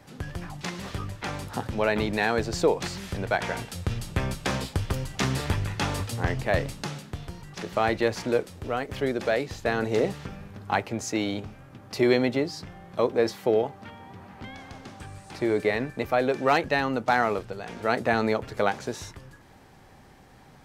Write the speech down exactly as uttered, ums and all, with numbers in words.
What I need now is a sauce in the background. Okay, so if I just look right through the base down here, I can see two images. Oh, there's four. Two again. And if I look right down the barrel of the lens, right down the optical axis,